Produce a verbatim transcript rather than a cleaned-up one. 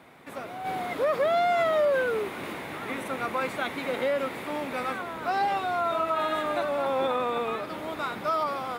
Uhul! Isso, na boa está aqui, guerreiro, sunga, nós... Oh! Todo mundo andou!